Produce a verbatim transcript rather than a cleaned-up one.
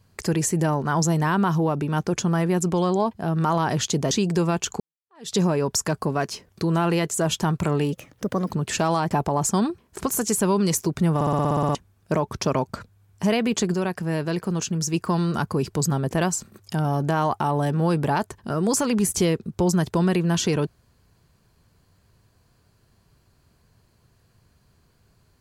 ktorý si dal naozaj námahu, aby ma to čo najviac bolelo, mala ešte dať šíkdovačku a ešte ho aj obskakovať. Tu naliať za štamprlík, tu ponúknuť šalát, kápala som. V podstate sa vo mne stupňoval rok čo rok. Hrebíček do rakve veľkonočným zvykom, ako ich poznáme teraz, dal ale môj brat. Museli by ste poznať pomery v našej rodine.